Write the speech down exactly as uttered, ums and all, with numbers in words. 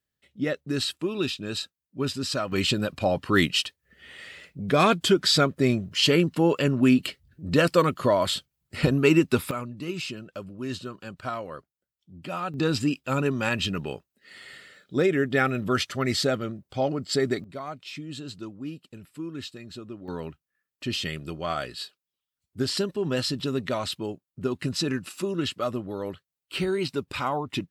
Yet this foolishness was the salvation that Paul preached. God took something shameful and weak, death on a cross, and made it the foundation of wisdom and power. God does the unimaginable. Later, down in verse twenty-seven, Paul would say that God chooses the weak and foolish things of the world to shame the wise. The simple message of the gospel, though considered foolish by the world, carries the power to